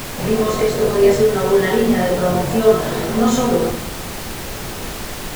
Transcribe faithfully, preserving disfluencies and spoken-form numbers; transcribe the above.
Vimos que esto podía ser una buena línea de promoción, no solo